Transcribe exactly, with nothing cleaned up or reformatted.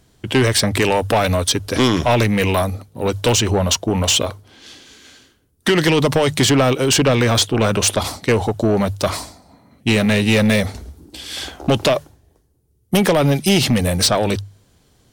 yhdeksän kiloa painoit sitten mm. alimmillaan, olit tosi huonossa kunnossa. Kylkiluita poikki, sydän, sydänlihastulehdusta, keuhkokuumetta, jne, jne. Mutta minkälainen ihminen sä olit